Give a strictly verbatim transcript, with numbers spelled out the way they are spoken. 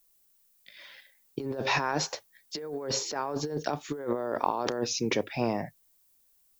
In the past, there were thousands of river otters in Japan.